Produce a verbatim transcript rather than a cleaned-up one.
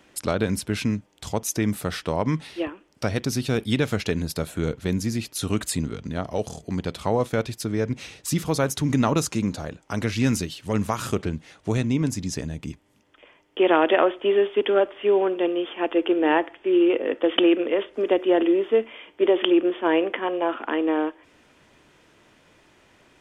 Ist leider inzwischen trotzdem verstorben. Ja. Da hätte sicher jeder Verständnis dafür, wenn Sie sich zurückziehen würden, ja, auch um mit der Trauer fertig zu werden. Sie, Frau Seitz, tun genau das Gegenteil, engagieren sich, wollen wachrütteln. Woher nehmen Sie diese Energie? Gerade aus dieser Situation, denn ich hatte gemerkt, wie das Leben ist mit der Dialyse, wie das Leben sein kann nach einer